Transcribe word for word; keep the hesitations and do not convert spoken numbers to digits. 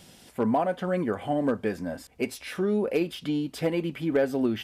for monitoring your home or business. Its true H D ten eighty p resolution